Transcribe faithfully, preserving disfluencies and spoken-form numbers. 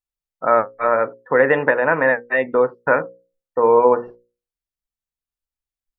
अ, अ, थोड़े दिन पहले ना मेरा एक दोस्त था। तो